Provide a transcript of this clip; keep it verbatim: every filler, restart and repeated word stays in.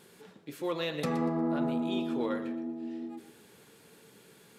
before landing on the E chord.